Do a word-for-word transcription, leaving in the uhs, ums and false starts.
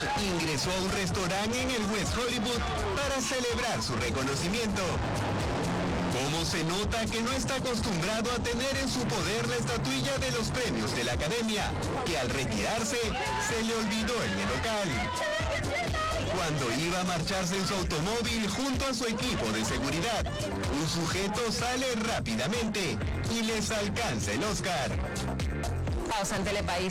ingresó a un restaurante en el West Hollywood para celebrar su reconocimiento. ¿Cómo se nota que no está acostumbrado a tener en su poder la estatuilla de los premios de la Academia, que al retirarse se le olvidó en el local? Cuando iba a marcharse en su automóvil junto a su equipo de seguridad, un sujeto sale rápidamente y les alcanza el Oscar. Pausa en Telepaís.